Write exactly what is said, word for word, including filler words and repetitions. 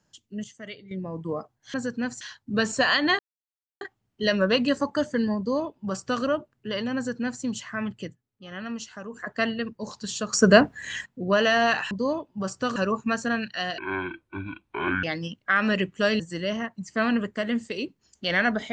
مش فارق لي الموضوع ذات نفسي. بس انا لما باجي افكر في الموضوع بستغرب، لان انا ذات نفسي مش هعمل كده. يعني انا مش هروح اكلم اخت الشخص ده ولا موضوع بستغرب هروح مثلا آه يعني اعمل ريبلاي لها. انت فاهمه انا بتكلم في ايه؟ يعني انا بحب